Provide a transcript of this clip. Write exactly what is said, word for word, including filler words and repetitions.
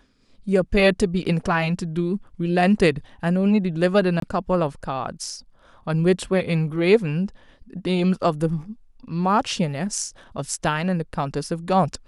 he appeared to be inclined to do, relented and only delivered in a couple of cards, on which were engraved the names of the Marchioness of Stein and the Countess of Gaunt.